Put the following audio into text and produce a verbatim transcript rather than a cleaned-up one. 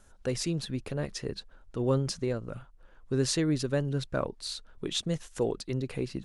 They seem to be connected, the one to the other, with a series of endless belts, which Smith thought indicated